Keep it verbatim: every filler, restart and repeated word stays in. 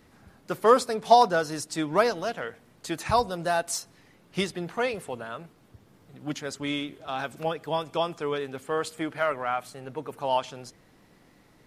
The first thing Paul does is to write a letter to tell them that he's been praying for them, which as we uh, have gone, gone through it in the first few paragraphs in the book of Colossians.